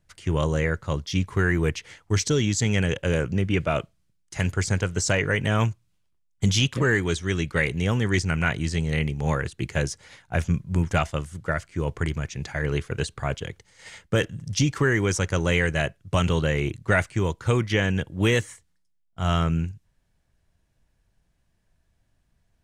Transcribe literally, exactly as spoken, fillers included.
Q L layer called jQuery, which we're still using in a, a maybe about ten percent of the site right now. And jQuery yeah. was really great. And the only reason I'm not using it anymore is because I've moved off of GraphQL pretty much entirely for this project. But jQuery was like a layer that bundled a GraphQL code gen with um,